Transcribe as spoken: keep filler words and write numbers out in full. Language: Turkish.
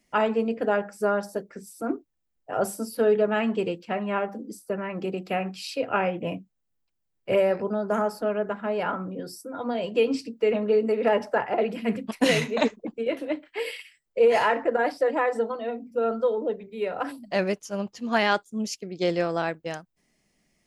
Aile ne kadar kızarsa kızsın, asıl söylemen gereken, yardım istemen gereken kişi aile. Ee, bunu daha sonra daha iyi anlıyorsun ama gençlik dönemlerinde birazcık daha ergenlik dönemlerinde değil mi? Ee, arkadaşlar her zaman ön planda olabiliyor. Evet canım, tüm hayatınmış gibi geliyorlar bir an.